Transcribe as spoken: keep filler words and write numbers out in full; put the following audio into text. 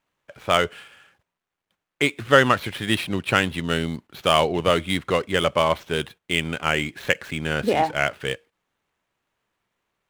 So it's very much a traditional changing room style, although you've got Yellow Bastard in a sexy nurse's yeah. outfit.